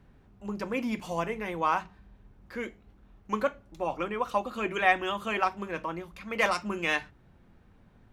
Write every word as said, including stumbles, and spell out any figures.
มึงจะไม่ดีพอได้ไงวะคือมึงก็บอกแล้วนี่ว่าเขาก็เคยดูแลมึงเขาเคยรักมึงแต่ตอนนี้เขาแค่ไม่ได้รักมึงไง